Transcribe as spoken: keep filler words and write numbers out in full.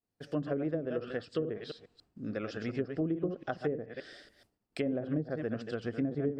responsabilidad de los gestores de los servicios públicos hacer que en las mesas de nuestras vecinas y vecinos